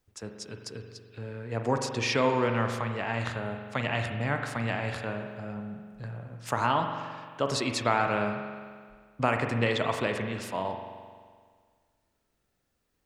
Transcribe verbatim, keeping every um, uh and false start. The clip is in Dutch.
Het, het, het, uh, ja, word de showrunner van je eigen, van je eigen merk, van je eigen um, uh, verhaal. Dat is iets waar, uh, waar ik het in deze aflevering in ieder geval